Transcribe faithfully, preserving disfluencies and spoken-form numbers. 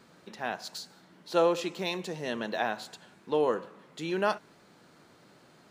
tasks. So she came to him and asked, "Lord, do you not